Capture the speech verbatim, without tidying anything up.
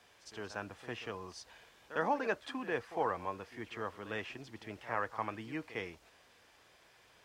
ministers and officials. They're holding a two-day forum on the future of relations between CARICOM and the U K.